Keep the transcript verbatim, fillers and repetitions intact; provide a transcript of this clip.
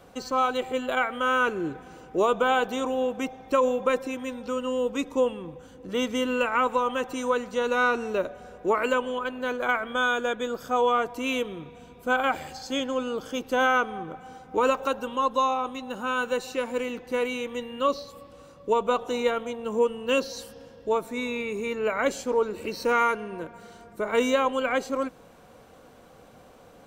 صالح الأعمال وبادروا بالتوبة من ذنوبكم لذي العظمة والجلال، واعلموا أن الأعمال بالخواتيم فأحسنوا الختام. ولقد مضى من هذا الشهر الكريم النصف وبقي منه النصف وفيه العشر الحسان، فأيام العشر